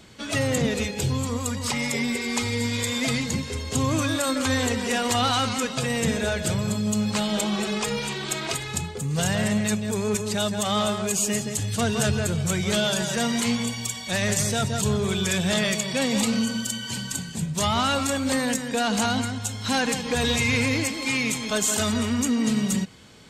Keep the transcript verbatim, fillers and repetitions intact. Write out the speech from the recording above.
तेरी पूछी फूलों में जवाब तेरा ढूंढा, मैंने पूछा बाग से फलक हो या जमीन, ऐसा फूल है कहीं? बाग ने कहा हर कली की कसम